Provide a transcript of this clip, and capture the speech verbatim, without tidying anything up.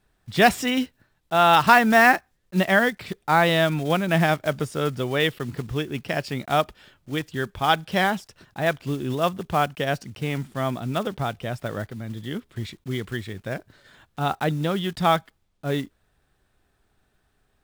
Jesse, uh, hi, Matt and Eric. I am one and a half episodes away from completely catching up with your podcast. I absolutely love the podcast. It came from another podcast that recommended you. Appreciate, we appreciate that. Uh, I know you talk... Uh,